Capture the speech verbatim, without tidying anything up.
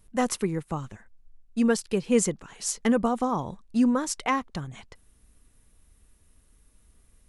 That's for your father. You must get his advice, and above all, you must act on it.